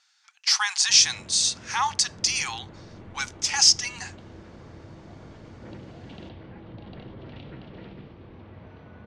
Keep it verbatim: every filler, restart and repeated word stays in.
Transitions. How to deal with testing.